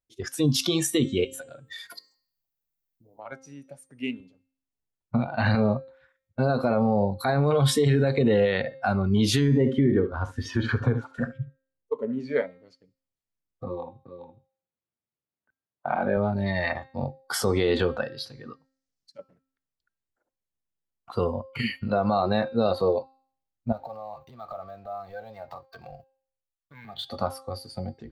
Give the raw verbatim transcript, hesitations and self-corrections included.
て、普通にチキンステーキ焼いてたからね。もうマルチタスク芸人じゃん。あの、だからもう買い物しているだけで、あの、二重で給料が発生してる状態だった。そうか、二重やね、確かに。そうそう。あれはね、もうクソゲー状態でしたけど。そう。だからまあね、だからそう。だからこの、今から面談やるにあたっても、うん、まあちょっとタスクは進めていく